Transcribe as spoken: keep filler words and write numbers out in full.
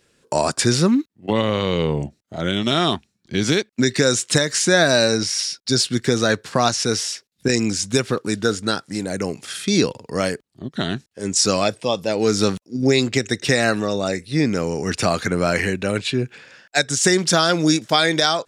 autism. Whoa. I didn't know. Is it? Because text says, just because I process things differently does not mean I don't feel, right? Okay. And so I thought that was a wink at the camera, like, you know what we're talking about here, don't you? At the same time, we find out